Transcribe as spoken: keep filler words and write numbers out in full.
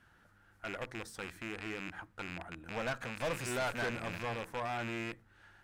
العطلة الصيفية هي من حق المعلم، ولكن ظرف لكن الظرف واني